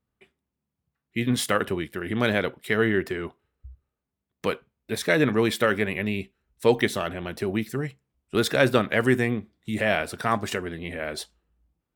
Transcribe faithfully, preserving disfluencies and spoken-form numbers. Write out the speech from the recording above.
He didn't start till week three. He might have had a carry or two. But this guy didn't really start getting any focus on him until week three. So this guy's done everything he has, accomplished everything he has.